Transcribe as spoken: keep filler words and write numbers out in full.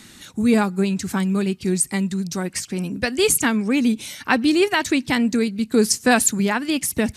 we are going to find molecules and do drug screening. But this time, really, I believe that we can do it because first, we have the expertise